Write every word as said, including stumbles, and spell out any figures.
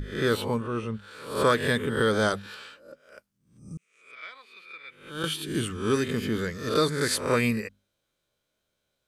P S one version, so I can't compare that. The battle system at first is really confusing. It doesn't explain it.